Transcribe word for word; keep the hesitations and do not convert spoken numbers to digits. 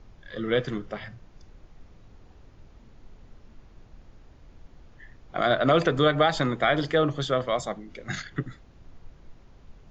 الولايات المتحدة. انا أنا قلت ادولك بقى عشان نتعادل كده ونخش بقى في اصعب من كده.